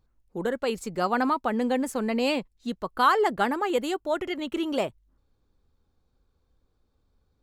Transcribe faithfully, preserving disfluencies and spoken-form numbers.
உடற்பயிற்சி கவனமா பண்ணுங்கன்னு சொன்னனே, இப்ப கால்ல கனமா எதையோ போட்டுட்டு நிக்கிறீங்களே.